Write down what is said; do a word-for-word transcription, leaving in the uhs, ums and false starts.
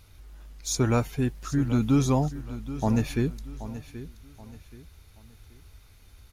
Cela fait plus de deux ans, en effet.